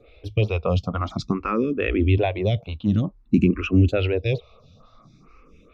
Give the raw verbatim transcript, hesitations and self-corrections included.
después de todo esto que nos has contado, de vivir la vida que quiero y que incluso muchas veces